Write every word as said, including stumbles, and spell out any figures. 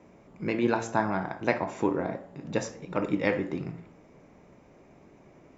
maybe last time lah lack of food right just got to eat everything